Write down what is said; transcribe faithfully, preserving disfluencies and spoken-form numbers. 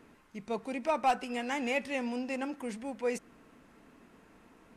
இப்போ குறிப்பாக பார்த்தீங்கன்னா நேற்றைய முன்தினம் குஷ்பு போய்